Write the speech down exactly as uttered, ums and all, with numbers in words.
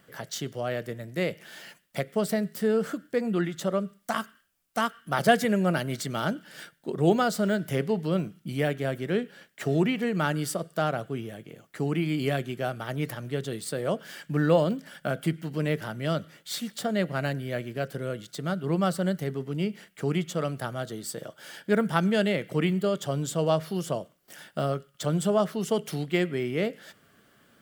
같이 보아야 되는데 백 퍼센트 흑백 논리처럼 딱 딱 맞아지는 건 아니지만 로마서는 대부분 이야기하기를 교리를 많이 썼다라고 이야기해요. 교리 이야기가 많이 담겨져 있어요. 물론 뒷부분에 가면 실천에 관한 이야기가 들어있지만 로마서는 대부분이 교리처럼 담아져 있어요. 그럼 반면에 고린도 전서와 후서, 어, 전서와 후서 두 개 외에